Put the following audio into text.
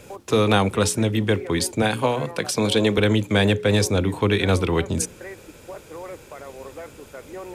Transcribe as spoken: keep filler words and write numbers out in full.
nám klesne výběr pojistného, tak samozřejmě bude mít méně peněz na důchody i na zdravotnictví.